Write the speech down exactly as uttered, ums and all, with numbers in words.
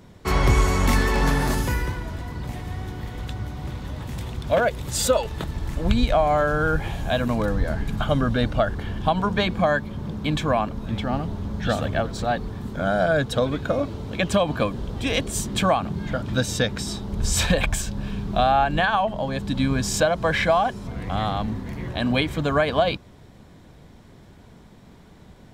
All right, so we are, I don't know where we are. Humber Bay Park. Humber Bay Park in Toronto. In Toronto? Toronto. Just like outside. Uh, Etobicoke? Like Etobicoke. It's Toronto. The six. The six. Uh, now, all we have to do is set up our shot um, and wait for the right light.